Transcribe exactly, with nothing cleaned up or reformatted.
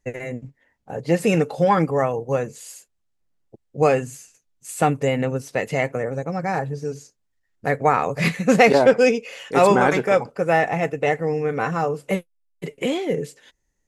and uh, just seeing the corn grow was was something that was spectacular. I was like, oh my gosh, this is like wow. It's Yeah, actually I it's would wake up magical. because I, I had the back room in my house. And it is.